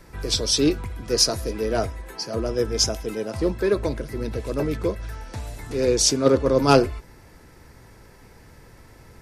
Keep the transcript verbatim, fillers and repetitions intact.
Eso sí, desacelerada. Se habla de desaceleración, pero con crecimiento económico. Eh, si no recuerdo mal,